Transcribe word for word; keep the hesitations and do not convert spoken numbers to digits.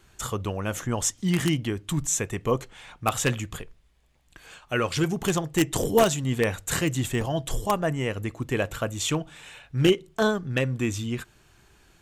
dont l'influence irrigue toute cette époque, Marcel Dupré. Alors, je vais vous présenter trois univers très différents, trois manières d'écouter la tradition, mais un même désir,